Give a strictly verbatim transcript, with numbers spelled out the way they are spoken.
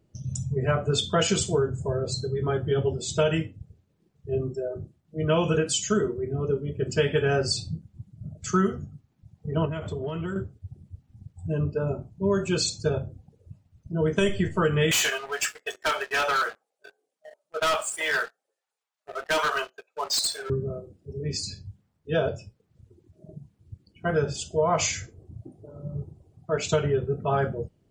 We have this precious word for us that we might be able to study, and uh, we know that it's true. We know that we can take it as truth. We don't have to wonder. And uh, Lord, just, uh, you know, we thank you for a nation in which we can come together and, and without fear of a government that wants to, uh, at least yet, try to squash uh, our study of the Bible.